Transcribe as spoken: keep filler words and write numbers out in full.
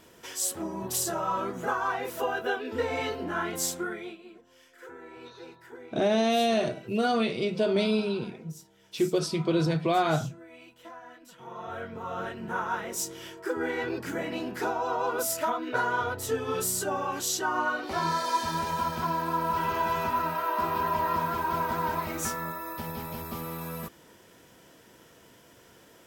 Spooks arrive for the midnight spree. É, não, e, e também, tipo assim, por exemplo, ah, grim grinning ghosts come out to socialize.